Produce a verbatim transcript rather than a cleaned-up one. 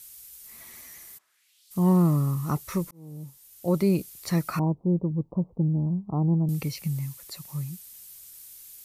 어 아프고 어디 잘 가지도 못하시겠네요. 안에만 계시겠네요. 그쵸 거의?